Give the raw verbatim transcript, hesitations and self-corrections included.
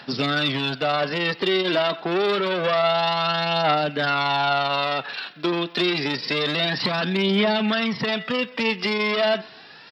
Os anjos das estrelas coroada, doutrina e excelência minha mãe sempre pedia.